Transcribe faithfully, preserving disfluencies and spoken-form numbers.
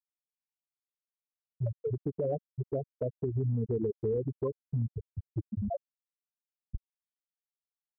La política básica parte de un modelo teórico interconstitucional.